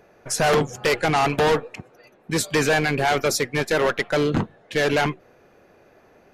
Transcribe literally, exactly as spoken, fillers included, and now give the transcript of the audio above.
have taken on board this design and have the signature vertical tail lamp.